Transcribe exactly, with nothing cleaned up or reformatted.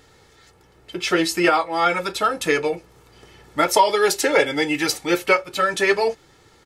to trace the outline of the turntable. And that's all there is to it. And then you just lift up the turntable